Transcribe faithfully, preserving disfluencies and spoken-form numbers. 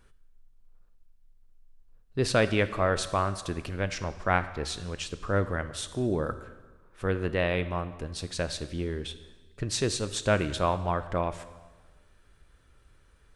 This idea corresponds to the conventional practice in which the program of schoolwork, for the day, month, and successive years, consists of studies all marked off.